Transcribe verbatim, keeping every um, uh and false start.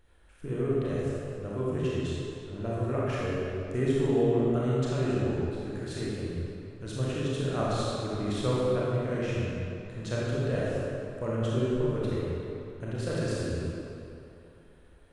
Fear of death, love of riches, and love of luxury, these were all unintelligible to the Kosekin, as much as to us would be self-abnegation, contempt of death, voluntary poverty, and asceticism.